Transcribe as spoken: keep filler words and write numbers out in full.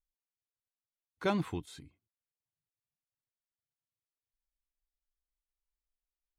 Конфуций.